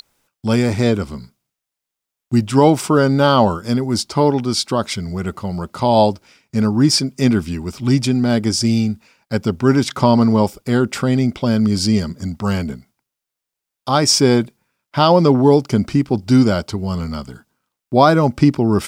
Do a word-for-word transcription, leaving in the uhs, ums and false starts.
lay ahead of him. We drove for an hour, and it was total destruction, Widdicombe recalled in a recent interview with Legion magazine at the British Commonwealth Air Training Plan Museum in Brandon. I said, "How in the world can people do that to one another? Why don't people refuse